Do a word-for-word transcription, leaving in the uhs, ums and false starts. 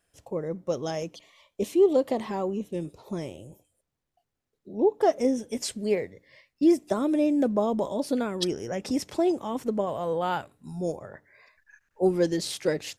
quarter, but like if you look at how we've been playing, Luka is it's weird. He's dominating the ball, but also not really. Like he's playing off the ball a lot more over this stretch